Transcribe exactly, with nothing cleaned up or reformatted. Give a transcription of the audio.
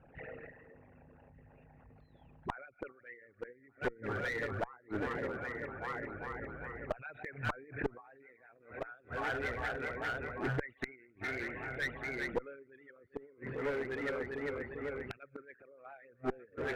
பணத்தினுடைய பணத்தின் மதிப்பு வாரிய இவ்வளவு பெரிய வசூல் இவ்வளவு பெரிய வசூல் நடந்திருக்கிறதா என்று